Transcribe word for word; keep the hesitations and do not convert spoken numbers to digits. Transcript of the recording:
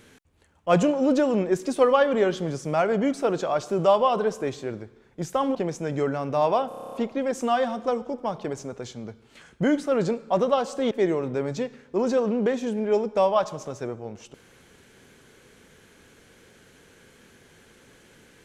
Acun Ilıcalı'nın eski Survivor yarışmacısı Merve Büyüksaraç'a açtığı dava adres değiştirdi. İstanbul Mahkemesi'nde görülen dava Fikri ve Sınai Haklar Hukuk Mahkemesi'ne taşındı. Büyüksaraç'ın adada açtığı ilk veriyordu demeci Ilıcalı'nın beş yüz bin liralık dava açmasına sebep olmuştu.